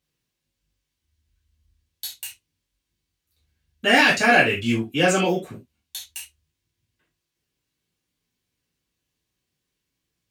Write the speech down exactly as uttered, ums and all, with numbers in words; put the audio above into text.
Ɗaya a tara da biyu ya zama uku.